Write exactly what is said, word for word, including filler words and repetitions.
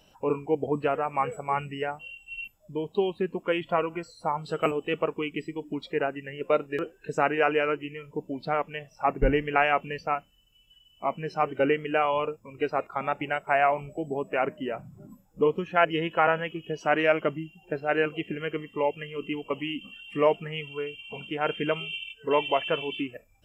और उनको बहुत ज़्यादा मान सम्मान दिया। दोस्तों से तो कई स्टारों के साम शक्ल होते पर कोई किसी को पूछ के राजी नहीं है, पर खेसारी लाल यादव जी ने उनको पूछा, अपने साथ गले मिलाया, अपने साथ अपने साथ गले मिला और उनके साथ खाना पीना खाया और उनको बहुत प्यार किया। दोस्तों शायद यही कारण है कि खेसारी लाल कभी खेसारी लाल की फिल्में कभी फ्लॉप नहीं होती, वो कभी फ्लॉप नहीं हुए, उनकी हर फिल्म ब्लॉकबस्टर होती है।